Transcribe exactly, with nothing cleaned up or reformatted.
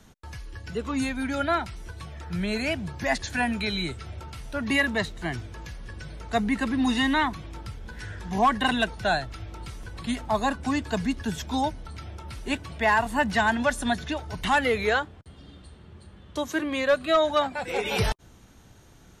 देखो ये वीडियो ना मेरे बेस्ट फ्रेंड के लिए। तो डियर बेस्ट फ्रेंड, कभी कभी मुझे ना बहुत डर लगता है कि अगर कोई कभी तुझको एक प्यारा सा जानवर समझ के उठा ले गया तो फिर मेरा क्या होगा।